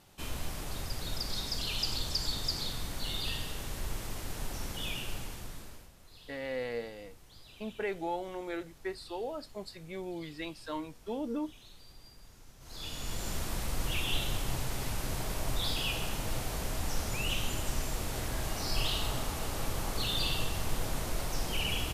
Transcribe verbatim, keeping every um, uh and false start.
É, empregou um número de pessoas, conseguiu isenção em tudo.